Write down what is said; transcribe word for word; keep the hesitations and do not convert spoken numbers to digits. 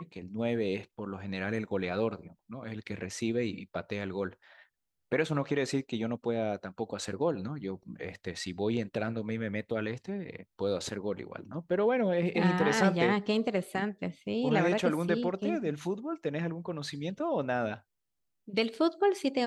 que el nueve es por lo general el goleador, digamos, ¿no? Es el que recibe y, y patea el gol. Pero eso no quiere decir que yo no pueda tampoco hacer gol, ¿no? Yo, este, si voy entrando y me meto al este, eh, puedo hacer gol igual, ¿no? Pero bueno, es, es Ah, interesante. ya, qué interesante. Sí, ¿Vos la has verdad hecho que algún sí. deporte Qué... del fútbol? ¿Tenés algún conocimiento o nada? Del fútbol sí tengo